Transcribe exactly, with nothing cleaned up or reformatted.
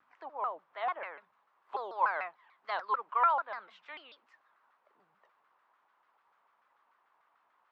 the world better for that little girl down the street.